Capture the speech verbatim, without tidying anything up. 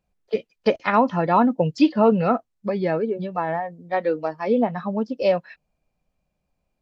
cái, cái áo thời đó nó còn chiết hơn nữa. Bây giờ ví dụ như bà ra, ra đường bà thấy là nó không có chiếc eo.